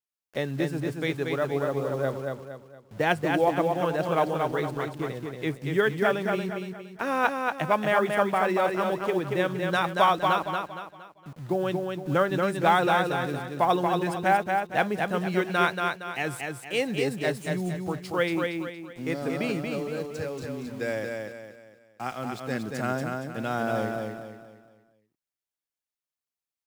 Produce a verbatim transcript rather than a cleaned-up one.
And this and is this the faith that whatever, whatever, whatever, whatever. That's the walk I'm on. That's what I want to raise my kid in. If you're telling me, ah, if I marry somebody else, I'm okay with them not following, going, learning these guidelines and just following this path, that means tell me you're not as in this as you portray it to be. That tells me that I understand the time and I